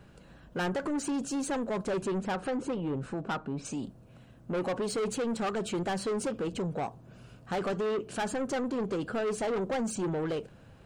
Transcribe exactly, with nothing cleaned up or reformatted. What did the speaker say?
蘭德公司資深國際政策分析員庫珀表示，美國必須清楚嘅傳達信息俾中國，喺嗰啲發生爭端地區使用軍事武力，